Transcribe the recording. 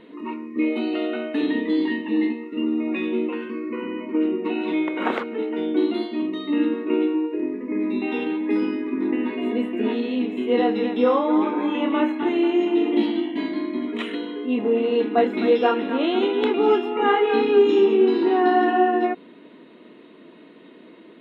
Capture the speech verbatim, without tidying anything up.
Свести все разведенные мосты, и вы по снегам где-нибудь в Париже